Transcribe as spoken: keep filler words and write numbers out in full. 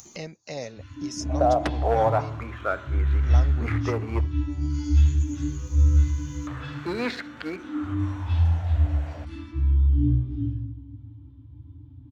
M L is not programming language. Iski.